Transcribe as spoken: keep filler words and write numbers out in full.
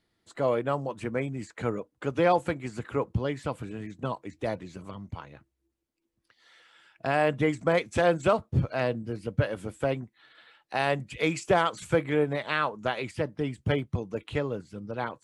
What's going on? What do you mean he's corrupt? Because they all think he's the corrupt police officer. He's not. He's dead. He's a vampire. And his mate turns up, and there's a bit of a thing. And he starts figuring it out that he said these people, the killers, and they're out